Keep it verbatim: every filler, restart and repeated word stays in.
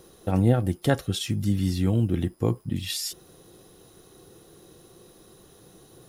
Dernière des quatre subdivisions de l'époque du Sith.